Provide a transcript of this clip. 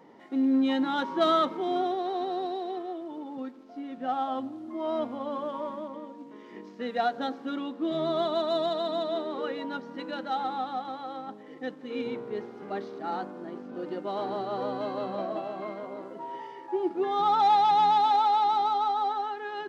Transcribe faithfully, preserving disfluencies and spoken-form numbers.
Не назову тебя мой, связан с другой навсегда, ты беспощадной судьбой. Гордый